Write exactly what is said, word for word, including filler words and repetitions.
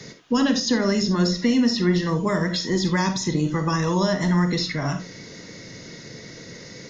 One of Surly's most famous original works is Rhapsody for Viola and Orchestra.